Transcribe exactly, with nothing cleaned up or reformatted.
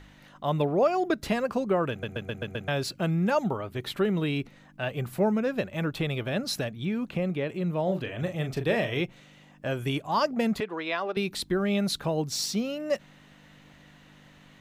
Um, the Royal Botanical Garden has a number of extremely uh, informative and entertaining events that you can get involved in. And today, uh, the augmented reality experience called Seeing